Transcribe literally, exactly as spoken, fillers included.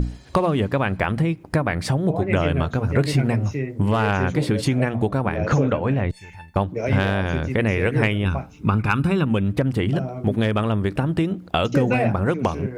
Có bao giờ các bạn cảm thấy các bạn sống một cuộc đời mà các bạn rất siêng năng không? Và cái sự siêng năng của các bạn không đổi lại sự thành công. À, cái này rất hay nha. Bạn cảm thấy là mình chăm chỉ lắm. Một ngày bạn làm việc tám tiếng, ở cơ quan bạn rất bận,